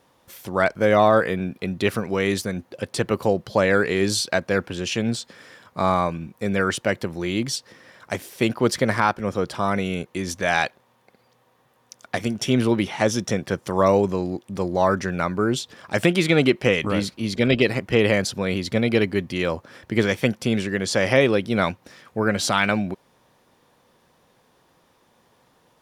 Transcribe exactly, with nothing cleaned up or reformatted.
threat they are in, in different ways than a typical player is at their positions um, in their respective leagues. I think what's going to happen with Ohtani is that I think teams will be hesitant to throw the the larger numbers. I think he's going to get paid. Right. He's he's going to get paid handsomely. He's going to get a good deal because I think teams are going to say, hey, like, you know, we're going to sign him.